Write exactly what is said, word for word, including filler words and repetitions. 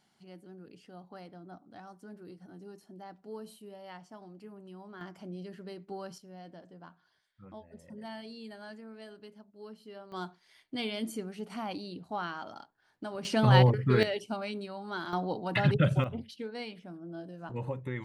这个资本主义社会等等的，然后资本主义可能就会存在剥削呀，像我们这种牛马肯定就是被剥削的，对吧？哦，我们存对，在的意义难道就是为了被他剥削吗？那人岂不是太异化了？那我生来就哦，对，是为了成为牛马，我我到底活着是为什么呢？对吧？我对